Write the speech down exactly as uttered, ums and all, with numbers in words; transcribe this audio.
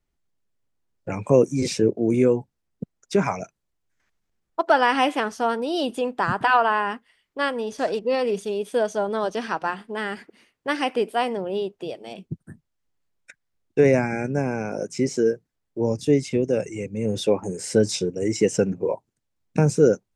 然后衣食无忧就好了。我本来还想说你已经达到啦，那你说一个月旅行一次的时候，那我就好吧，那那还得再努力一点呢。对呀，那其实我追求的也没有说很奢侈的一些生活，但是